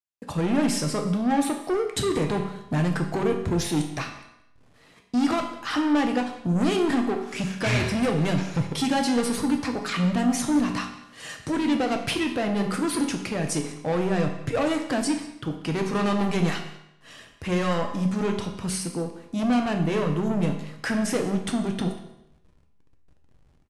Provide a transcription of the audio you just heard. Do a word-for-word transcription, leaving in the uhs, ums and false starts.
걸려 있어서 누워서 꿈틀대도 나는 그 꼴을 볼 수 있다. 이것 한 마리가 우행하고 귓가에 들려오면 기가 질려서 속이 타고 간담이 서늘하다. 뿌리를 박아 피를 빨면 그것으로 좋게하지 어이하여 뼈에까지 도끼를 불어넣는 게냐. 베어 이불을 덮어쓰고 이마만 내어 놓으면 금세 울퉁불퉁